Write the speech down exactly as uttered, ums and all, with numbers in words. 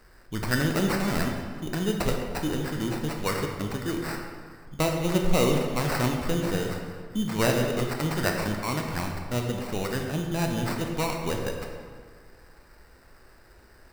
Returning in time, he undertook to introduce his worship into Greece, but was opposed by some princes who dreaded its introduction on account of the disorder and madness it brought with it.